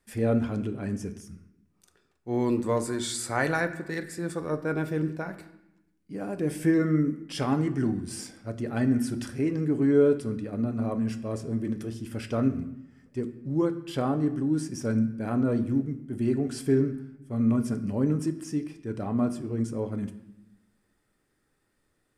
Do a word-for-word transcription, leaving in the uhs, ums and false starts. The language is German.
fairen Handel einsetzen. Und was war das Highlight für dich von diesen Filmtag? Ja, der Film Charny Blues hat die einen zu Tränen gerührt und die anderen haben den Spaß irgendwie nicht richtig verstanden. Der Ur-Charny Blues ist ein Berner Jugendbewegungsfilm von neunzehnhundertneunundsiebzig, der damals übrigens auch an den